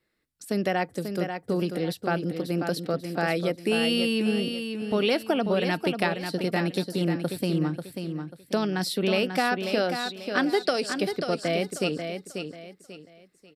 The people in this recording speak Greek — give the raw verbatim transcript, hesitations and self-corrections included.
στο interactive, στο του tool, τέλος πάντων, που δίνει το Spotify, γιατί πολύ εύκολα μπορεί να πει κάποιος ότι ήταν και εκείνο το θύμα. Το να σου λέει κάποιος, αν δεν το έχει σκεφτεί ποτέ, έτσι.